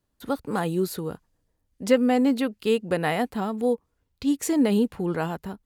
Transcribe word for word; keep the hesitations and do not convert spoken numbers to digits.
اس وقت مایوس ہوا جب میں نے جو کیک بنایا تھا وہ ٹھیک سے نہیں پھول رہا تھا۔